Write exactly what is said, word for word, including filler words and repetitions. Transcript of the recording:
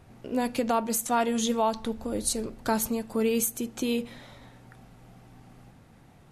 neke dobre stvari u životu koje će kasnije koristiti.